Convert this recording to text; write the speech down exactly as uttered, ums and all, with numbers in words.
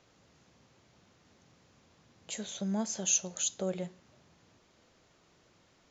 че с ума сошел что ли